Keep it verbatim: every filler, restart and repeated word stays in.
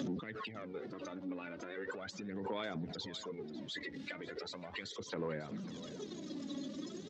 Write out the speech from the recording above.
kaikkihan tota, nyt me lainataan Eric Westin koko ajan, mutta siis sun kävi tätä samaa keskustelua ja